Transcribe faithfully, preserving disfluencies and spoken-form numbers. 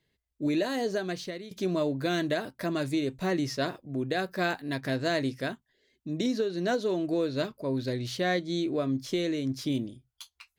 Wilaya za mashariki mwa Uganda kama vile Palisa, Budaka na kadhalika ndizo zinazoongoza kwa uzalishaji wa mchele nchini.